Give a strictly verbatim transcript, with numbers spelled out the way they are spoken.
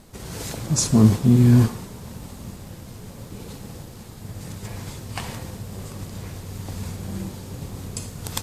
This one here.